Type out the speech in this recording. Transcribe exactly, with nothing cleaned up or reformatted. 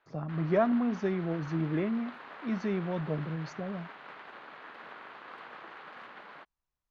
Мьянмы за его заявление и за его добрые слова.